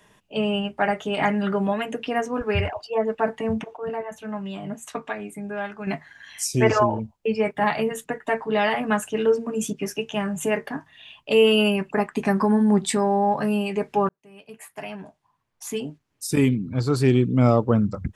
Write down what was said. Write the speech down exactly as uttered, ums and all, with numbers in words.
eh, para que en algún momento quieras volver, o si hace parte un poco de la gastronomía de nuestro país, sin duda alguna. Sí, Pero sí. Villeta es espectacular, además que los municipios que quedan cerca eh, practican como mucho eh, deporte extremo, ¿sí? Sí, eso sí me he dado cuenta.